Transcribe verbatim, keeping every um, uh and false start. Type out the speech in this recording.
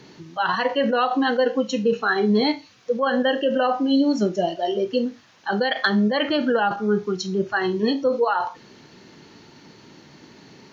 बाहर के ब्लॉक में अगर कुछ डिफाइन है तो वो अंदर के ब्लॉक में यूज़ हो जाएगा, लेकिन अगर अंदर के ब्लॉक में कुछ डिफाइन है तो वो आप